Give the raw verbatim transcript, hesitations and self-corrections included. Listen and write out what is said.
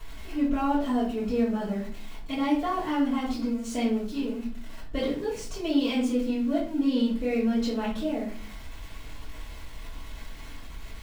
You brought up your dear mother, and I thought I would have to do the same with you, but it looks to me as if you wouldn't need very much of my care.